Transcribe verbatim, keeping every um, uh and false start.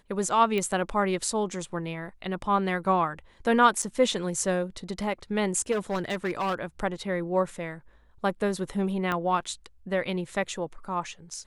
It was obvious that a party of soldiers were near and upon their guard, though not sufficiently so to detect men skillful in every art of predatory warfare, like those with whom he now watched their ineffectual precautions.